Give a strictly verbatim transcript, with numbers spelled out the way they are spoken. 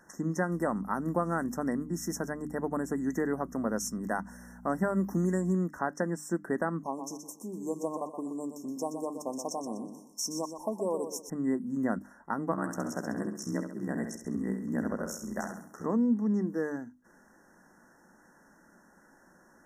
김장겸, 안광한 전 엠비씨 사장이 대법원에서 유죄를 확정받았습니다. 어, 현 국민의힘 가짜뉴스 괴담 방지 특위위원장을 맡고 있는 김장겸 전 사장은 징역 팔 개월의 집행유예 이 년, 안광한 전 사장은 징역 일 년의 집행유예 이 년을 받았습니다. 그런 분인데